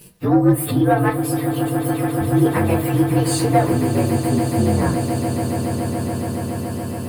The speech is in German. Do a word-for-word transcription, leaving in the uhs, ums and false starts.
Doris Liebermann trifft die an der Friedrichschiller-Universität Jena.